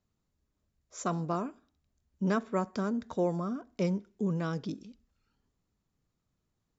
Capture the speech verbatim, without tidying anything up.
Sambar, Navratan Korma and Unagi.